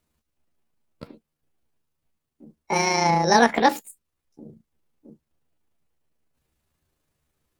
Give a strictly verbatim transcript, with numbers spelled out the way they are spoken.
آه لارا كرافت.